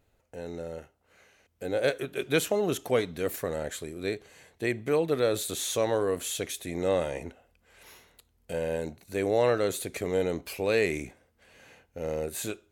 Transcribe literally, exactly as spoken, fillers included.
and uh, and it, it, this one was quite different actually. They they billed it as the summer of sixty-nine, and they wanted us to come in and play. Uh,